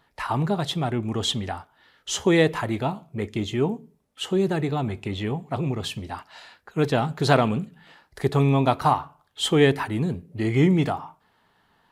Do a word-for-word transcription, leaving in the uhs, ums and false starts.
다음과 같이 말을 물었습니다. 소의 다리가 몇 개지요? 소의 다리가 몇 개지요? 라고 물었습니다. 그러자 그 사람은 대통령각하, 소의 다리는 네 개입니다.